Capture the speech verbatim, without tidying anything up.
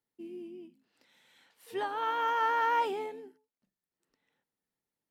flying